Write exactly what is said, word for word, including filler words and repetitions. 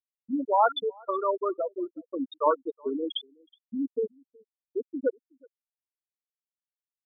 You watch his turnovers up from start to finish. You think this is a